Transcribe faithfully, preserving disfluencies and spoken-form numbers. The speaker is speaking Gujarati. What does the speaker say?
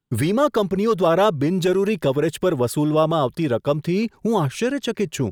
વીમા કંપનીઓ દ્વારા બિનજરૂરી કવરેજ પર વસૂલવામાં આવતી રકમથી હું આશ્ચર્યચકિત છું.